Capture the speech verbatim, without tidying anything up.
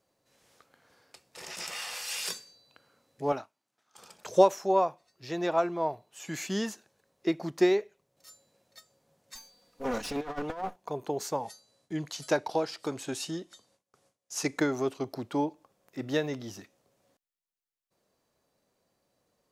Voilà. Trois fois, généralement, suffisent. Écoutez. Voilà, généralement, quand on sent une petite accroche comme ceci, c'est que votre couteau est bien aiguisé.